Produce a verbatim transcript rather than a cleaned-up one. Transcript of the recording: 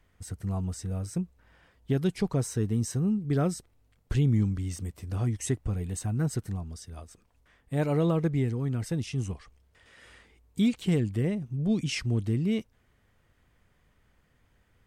satın alması lazım. Ya da çok az sayıda insanın biraz premium bir hizmeti, daha yüksek parayla senden satın alması lazım. Eğer aralarda bir yere oynarsan işin zor. İlk elde bu iş modeli